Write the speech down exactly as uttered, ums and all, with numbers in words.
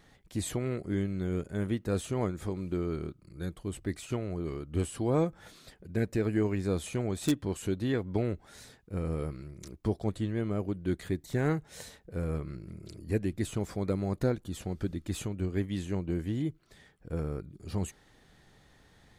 qui sont une invitation à une forme de d'introspection de soi, d'intériorisation aussi, pour se dire bon, euh, pour continuer ma route de chrétien, euh, il y a des questions fondamentales qui sont un peu des questions de révision de vie. Euh, j'en suis